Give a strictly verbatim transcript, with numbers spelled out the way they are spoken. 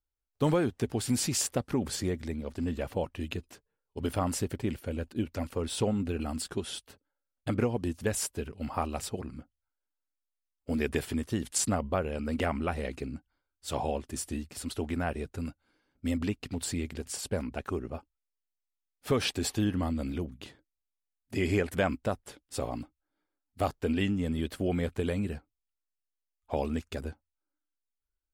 De var ute på sin sista provsegling av det nya fartyget och befann sig för tillfället utanför Sonderlands kust, en bra bit väster om Hallasholm. Hon är definitivt snabbare än den gamla hägen, sa Hal till Stig som stod i närheten med en blick mot seglets spända kurva. Förste styrmannen log. Det är helt väntat, sa han. Vattenlinjen är ju två meter längre. Hal nickade.